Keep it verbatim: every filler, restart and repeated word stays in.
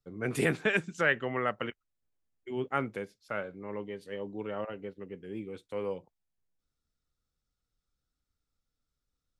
¿Me entiendes? O sea, como la película antes, ¿sabes? No lo que se ocurre ahora, que es lo que te digo, es todo.